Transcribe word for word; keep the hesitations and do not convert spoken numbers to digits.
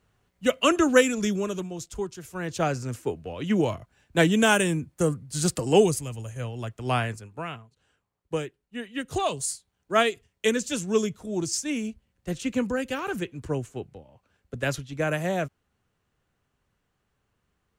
You're underratedly one of the most tortured franchises in football. You are. Now, you're not in the just the lowest level of hell like the Lions and Browns, but you're you're close, right? And it's just really cool to see that you can break out of it in pro football. But that's what you got to have.